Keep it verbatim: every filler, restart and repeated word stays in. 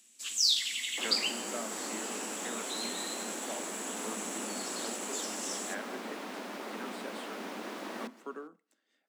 Comforter,